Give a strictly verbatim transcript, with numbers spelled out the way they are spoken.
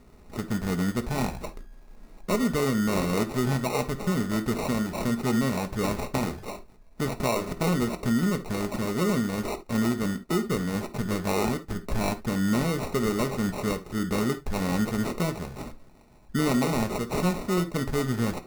to continue the path. Every day in Mars, we have the opportunity to send essential mail to our space. This correspondence communicates our willingness and even eagerness to provide to craft a Mars relationship through daily plans and schedules. Nehemiah successfully completed his